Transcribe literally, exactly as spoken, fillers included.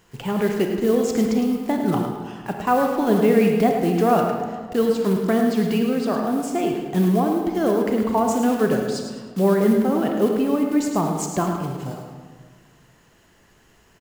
The counterfeit pills contain fentanyl, a powerful and very deadly drug. Pills from friends or dealers are unsafe, and one pill can cause an overdose. More info at opioid response dot info.